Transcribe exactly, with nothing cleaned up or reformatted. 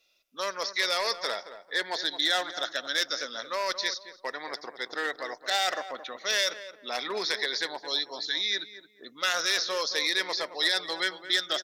No nos queda otra. Hemos enviado nuestras camionetas en las noches, ponemos nuestro petróleo para los carros, con chofer, las luces que les hemos podido conseguir. Más de eso, seguiremos apoyando, viendo